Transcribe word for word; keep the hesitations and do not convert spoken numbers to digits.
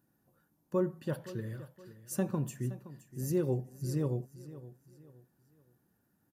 Paul Pierre Clerc, cinquante-huit, zéro zéro zéro.